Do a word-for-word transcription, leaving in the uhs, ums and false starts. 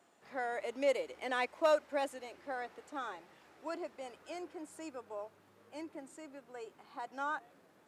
Kerr admitted, and I quote President Kerr at the time, would have been inconceivable, inconceivably had not